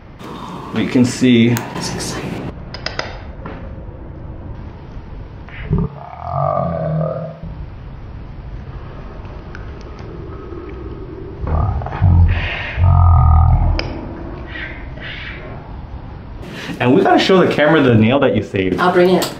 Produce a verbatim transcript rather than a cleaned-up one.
We can see. It's exciting. And we gotta show the camera the nail that you saved. I'll bring it.